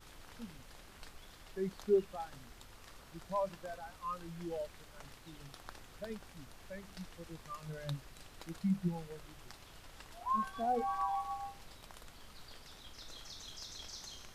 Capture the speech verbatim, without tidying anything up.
They stood by me. Because of that, I honor you all tonight, too. And thank you. Thank you for this honor, and we'll keep doing what we do. That's right.